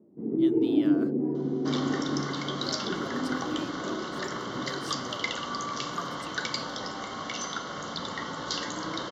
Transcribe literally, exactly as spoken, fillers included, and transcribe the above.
in the uh,